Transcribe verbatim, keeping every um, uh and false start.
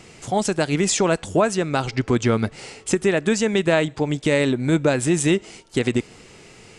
France est arrivé sur la troisième marche du podium. C'était la deuxième médaille pour Michael Meba-Zézé qui avait des